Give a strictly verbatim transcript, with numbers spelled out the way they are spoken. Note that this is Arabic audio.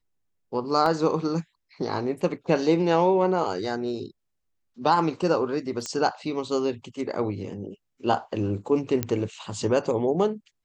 والله عايز اقول لك يعني انت بتكلمني اهو، وانا يعني بعمل كده اوريدي، بس لا، في مصادر كتير قوي يعني. لا، الكونتنت اللي في حاسبات عموما